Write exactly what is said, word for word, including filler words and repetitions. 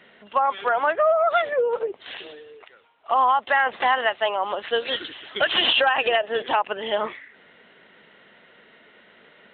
bumper. I'm like, oh my God. Oh, I bounced out of that thing almost. So let's just, let's just drag it out to the top of the hill.